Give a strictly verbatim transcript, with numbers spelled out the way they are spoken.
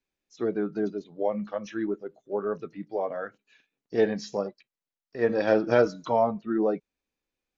So there, there's this one country with a quarter of the people on Earth, and it's like, and it has has gone through like